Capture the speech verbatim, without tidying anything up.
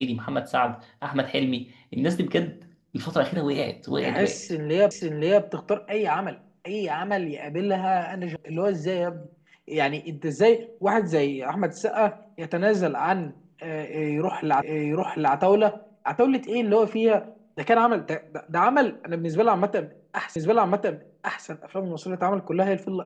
محمد سعد، احمد حلمي، الناس دي بجد الفتره الاخيره وقعت وقعت تحس وقعت. ان هي ان هي بتختار اي عمل، اي عمل يقابلها انا ش... اللي هو ازاي يا ابني؟ يعني انت ازاي واحد زي احمد السقا يتنازل عن آه، آه، يروح لع... آه، يروح لعتاوله؟ عتاوله ايه اللي هو فيها؟ ده كان عمل ده, ده, ده عمل انا بالنسبه لي عامه احسن، بالنسبه لي عامه احسن افلام المصريه اتعمل كلها هي الفيل